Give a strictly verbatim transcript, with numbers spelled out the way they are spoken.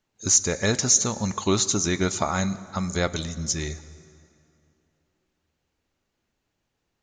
ist der älteste und größte Segelverein am Werbellinsee.